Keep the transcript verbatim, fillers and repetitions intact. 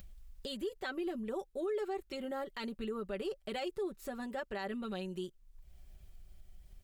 ఇది తమిళంలో ఊళ్లవర్ తిరునాల్ అని పిలువబడే రైతు ఉత్సవంగా ప్రారంభమైంది.